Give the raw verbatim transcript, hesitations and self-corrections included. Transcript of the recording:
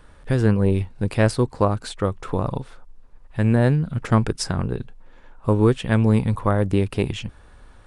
Presently the castle clock struck twelve, and then a trumpet sounded, of which Emily inquired the occasion.